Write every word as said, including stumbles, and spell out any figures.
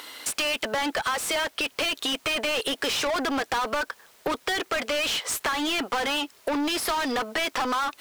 state bank Asiya किट्ठे कीते दे एक शोध मुताबक उत्तर प्रदेश सताइयें ब'रें उन्नी सौ नब्बे थमां